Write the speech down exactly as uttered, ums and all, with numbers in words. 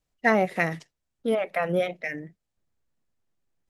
ใช่ค่ะแยกกันแยกกัน